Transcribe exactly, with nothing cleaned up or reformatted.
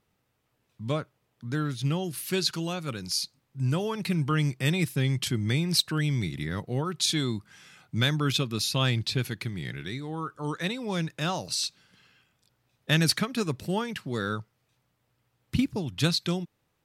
But there's no physical evidence. No one can bring anything to mainstream media or to members of the scientific community or, or anyone else. And it's come to the point where people just don't